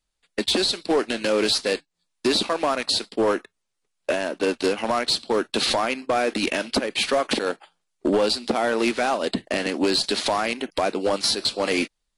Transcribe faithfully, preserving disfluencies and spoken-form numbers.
It's just important to notice that this harmonic support, uh, the, the harmonic support defined by the M-type structure was entirely valid, and it was defined by the one six one eight